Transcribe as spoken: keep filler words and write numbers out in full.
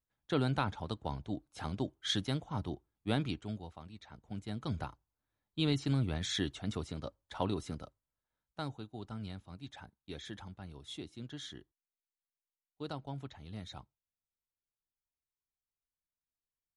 这轮大潮的广度、强度、时间跨度远比中国房地产空间更大，因为新能源是全球性的、潮流性的。但回顾当年房地产也时常伴有血腥之时。回到光伏产业链上，